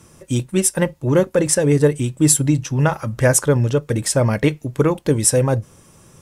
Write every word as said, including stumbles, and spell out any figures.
એકવીસ અને પૂરક પરીક્ષા બે હજાર એકવીસ સુધી જૂના અભ્યાસક્રમ મુજબ પરીક્ષા માટે ઉપરોક્ત વિષયમાં